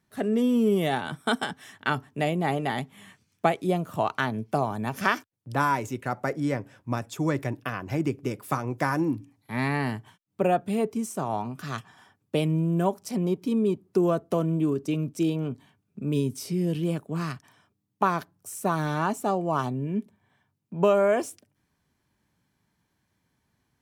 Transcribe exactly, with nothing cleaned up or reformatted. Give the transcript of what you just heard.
คะเนี่ยเอาไหนๆๆป้าเอี้ยงขออ่านต่อนะคะได้สิครับป้าเอี้ยงมาช่วยกันอ่านให้เด็กๆฟังกันอ่าประเภทที่สองค่ะเป็นนกชนิดที่มีตัวตนอยู่จริงๆมีชื่อเรียกว่าปักษาสวรรค์ birds